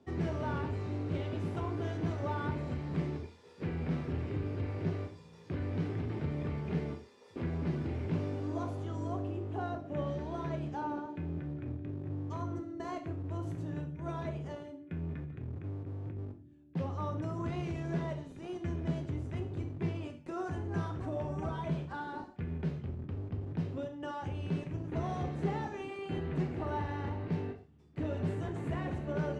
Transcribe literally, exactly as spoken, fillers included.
Successful